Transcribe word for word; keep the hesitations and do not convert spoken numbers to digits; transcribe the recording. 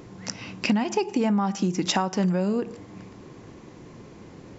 Can I take the M R T to Charlton Road?